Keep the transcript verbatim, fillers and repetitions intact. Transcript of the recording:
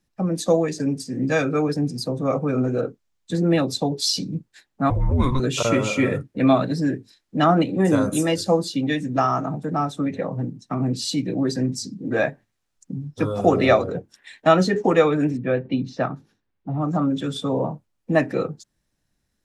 他们抽卫生纸，你知道有时候卫生纸抽出来会有那个，就是没有抽齐，然后会有那个屑屑，呃、有没有？就是然后你因为你一没抽齐，你就一直拉，然后就拉出一条很长很细的卫生纸，对不对？嗯，就破掉的。呃、然后那些破掉卫生纸就在地上，然后他们就说那个